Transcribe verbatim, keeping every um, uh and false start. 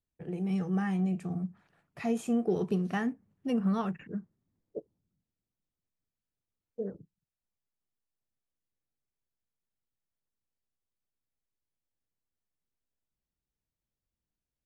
里面有卖那种开心果饼干，那个很好吃。对，